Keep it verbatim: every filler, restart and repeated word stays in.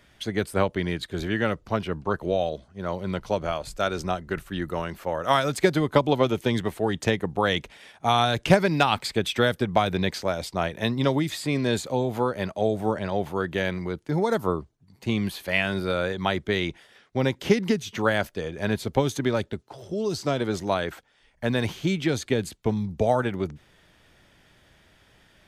actually gets the help he needs, because if you're going to punch a brick wall, you know, in the clubhouse, that is not good for you going forward. All right, let's get to a couple of other things before we take a break. Uh, Kevin Knox gets drafted by the Knicks last night. And, you know, we've seen this over and over and over again with whatever team's fans uh, it might be. When a kid gets drafted and it's supposed to be like the coolest night of his life, and then he just gets bombarded with